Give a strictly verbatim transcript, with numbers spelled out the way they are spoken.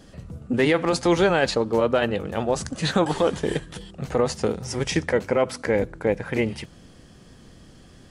Да я просто уже начал голодание, у меня мозг не работает. Просто звучит как рабская какая-то хрень, типа.